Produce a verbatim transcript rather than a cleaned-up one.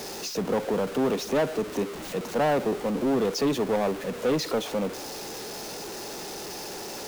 See prokuratuuris teatati, et praegu on uurijad seisukohal, et täiskasvanud